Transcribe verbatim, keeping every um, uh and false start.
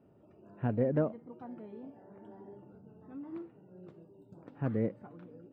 Hadek dok. Hadek.